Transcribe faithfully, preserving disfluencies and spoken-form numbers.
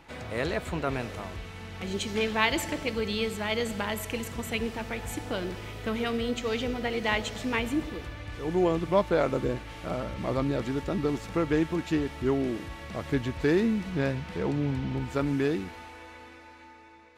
Ela é fundamental. A gente vê várias categorias, várias bases que eles conseguem estar participando. Então, realmente, hoje é a modalidade que mais inclui. Eu não ando para a perna, né? Mas a minha vida está andando super bem porque eu acreditei, né? Eu não, não desanimei.